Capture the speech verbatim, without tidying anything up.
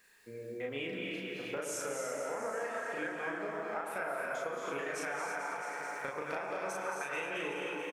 جميل. بس آه، وانا رايح الكليه النهارده، عارفه مشوار الكليه ساعه، فكنت قاعد بقى اسمع اغاني